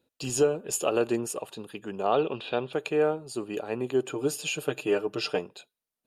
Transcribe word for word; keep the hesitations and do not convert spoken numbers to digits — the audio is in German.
Dieser ist allerdings auf den Regional- und Fernverkehr sowie einige touristische Verkehre beschränkt.